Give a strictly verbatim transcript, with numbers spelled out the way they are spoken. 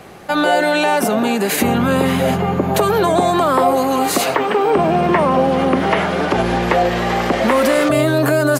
Mä rullar som i de filmer på Nomaus. Borde min kunna